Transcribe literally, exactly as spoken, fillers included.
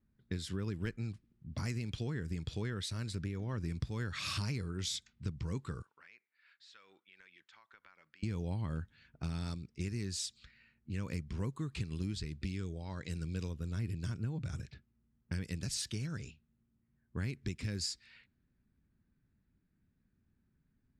is really written by the employer. The employer assigns the B O R. The employer hires the broker, right? So, you know, you talk about a B O R, um, it is, you know, a broker can lose a B O R in the middle of the night and not know about it. I mean, and that's scary, right? Because